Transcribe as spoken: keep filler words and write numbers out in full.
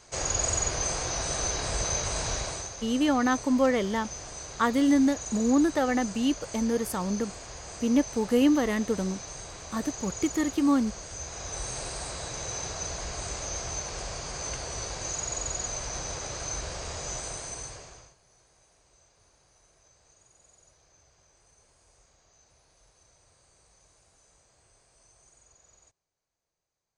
T V ഓണാക്കുമ്പോഴെല്ലാം അതിൽ നിന്ന് മൂന്ന് തവണ ബീപ്പ് എന്നൊരു സൗണ്ടും പിന്നെ പുകയും വരാൻ തുടങ്ങും. അത് പൊട്ടിത്തെറിക്കുമോ?